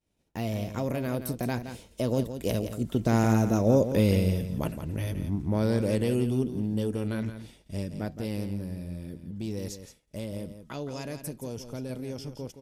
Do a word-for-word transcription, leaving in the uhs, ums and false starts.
aurrena hotzetara egokituta dago modelo neuronal baten bidez. Hau garatzeko Euskal Herri osoko